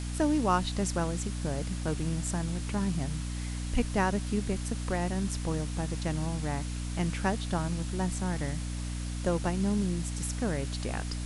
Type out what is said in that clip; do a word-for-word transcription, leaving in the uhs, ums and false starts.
So he washed as well as he could, hoping the sun would dry him, picked out a few bits of bread unspoiled by the general wreck, and trudged on with less ardor, though by no means discouraged yet.